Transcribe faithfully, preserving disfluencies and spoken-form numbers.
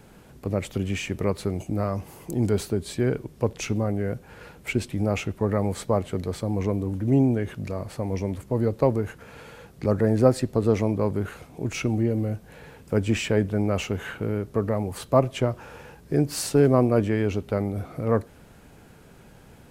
ponad czterdzieści procent na inwestycje, podtrzymanie wszystkich naszych programów wsparcia dla samorządów gminnych, dla samorządów powiatowych, dla organizacji pozarządowych. Utrzymujemy dwadzieścia jeden naszych programów wsparcia, więc mam nadzieję, że ten rok